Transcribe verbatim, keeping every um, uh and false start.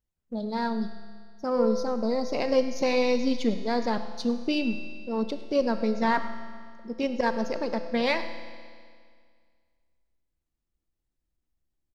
Giải lao. Sau rồi sau đấy là sẽ lên xe di chuyển ra rạp chiếu phim. Rồi trước tiên là về rạp. Đầu tiên rạp là sẽ phải đặt vé.